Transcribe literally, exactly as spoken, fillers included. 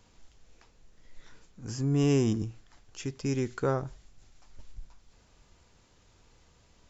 змеи четыре ка